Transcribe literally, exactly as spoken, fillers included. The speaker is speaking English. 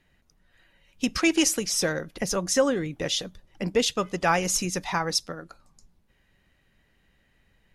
He previously served as auxiliary bishop and bishop of the Diocese of Harrisburg.